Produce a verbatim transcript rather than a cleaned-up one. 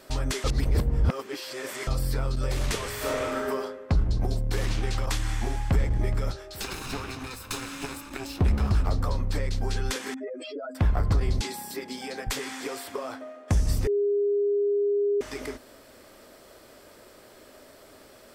My nigga be her shit, he gon' sell late, don't sell. Move back, nigga, move back, nigga. Jordan is this bitch, nigga. I come back with eleven damn shots. I claim this city and I take your spot. Stay thinking.